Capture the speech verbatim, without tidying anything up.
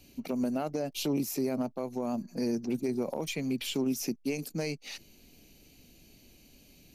promenadę przy ulicy Jana Pawła drugiego osiem i przy ulicy Pięknej.